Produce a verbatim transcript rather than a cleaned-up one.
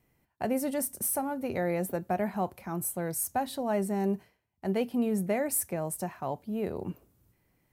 Uh, these are just some of the areas that BetterHelp counselors specialize in, and they can use their skills to help you.